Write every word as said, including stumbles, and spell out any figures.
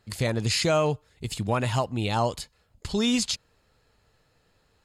Big fan of the show. If you want to help me out, please